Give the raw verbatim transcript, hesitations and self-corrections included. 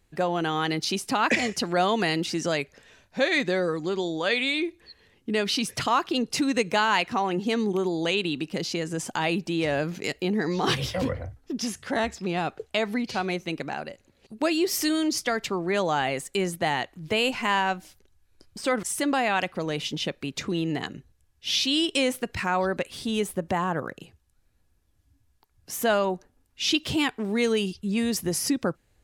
going on, and she's talking to Roman. She's like, "Hey there, little lady." You know, she's talking to the guy, calling him little lady because she has this idea of in her mind. It just cracks me up every time I think about it. What you soon start to realize is that they have sort of symbiotic relationship between them. She is the power, but he is the battery. So she can't really use the super